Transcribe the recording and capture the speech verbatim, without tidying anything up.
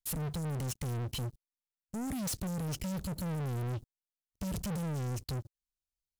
frontone del tempio. Ora esplora il calco con le mani. Parte dall'alto.